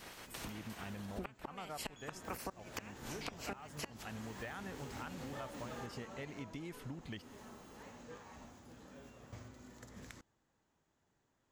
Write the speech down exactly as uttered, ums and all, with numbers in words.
Neben einem neuen Kamerapodest ist auch ein frischen Rasen und eine moderne und anwohnerfreundliche L E D-Flutlicht.